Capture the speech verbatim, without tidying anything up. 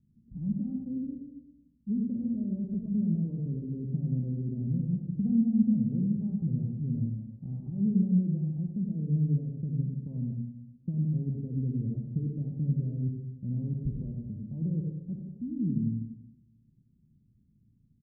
Countdown, maybe? Recently, uh, that's something I know where we kind of went over that. It's a one-man thing. What are you talking about? You know, uh, I remember that. I think I remember that segment from some old W W F tape back in the day, and always perplexing. Although a team